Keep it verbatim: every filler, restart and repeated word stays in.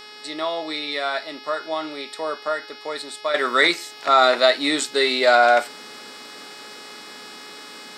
As you know, we uh, in part one we tore apart the Poison Spider Wraith uh, that used the uh,